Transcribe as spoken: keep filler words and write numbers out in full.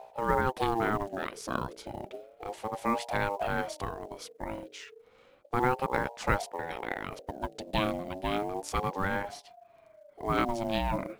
I really came out of great solitude, and for the first time passed over this bridge. Then I could not trust my own eyes, but looked again and again, and said at last, "That is an error.